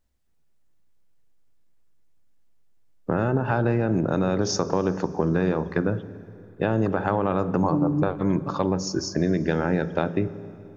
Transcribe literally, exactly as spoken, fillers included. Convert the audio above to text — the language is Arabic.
فأنا حاليا أنا لسه طالب في الكلية وكده، يعني بحاول على قد ما أقدر، فاهم، أخلص السنين الجامعية بتاعتي